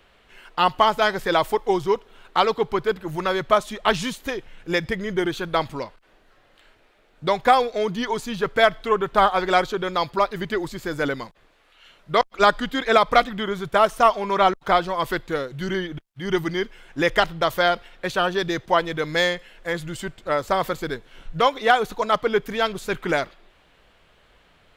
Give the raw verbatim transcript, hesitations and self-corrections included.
en pensant que c'est la faute aux autres, alors que peut-être que vous n'avez pas su ajuster les techniques de recherche d'emploi. Donc quand on dit aussi je perds trop de temps avec la recherche d'un emploi, évitez aussi ces éléments. Donc la culture et la pratique du résultat, ça on aura l'occasion en fait euh, d'y revenir, les cartes d'affaires, échanger des poignées de main, ainsi de suite, euh, sans faire céder. Donc il y a ce qu'on appelle le triangle circulaire.